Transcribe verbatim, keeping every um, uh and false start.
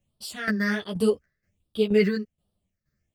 ꯁꯥꯅ ꯑꯗꯨ ꯀꯦꯃꯦꯔꯨꯟ